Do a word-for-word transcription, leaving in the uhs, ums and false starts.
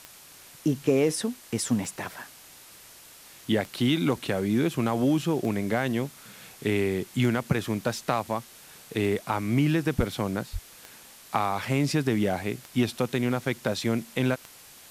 y que eso es una estafa. Y aquí lo que ha habido es un abuso, un engaño eh, y una presunta estafa eh, a miles de personas, a agencias de viaje, y esto ha tenido una afectación en la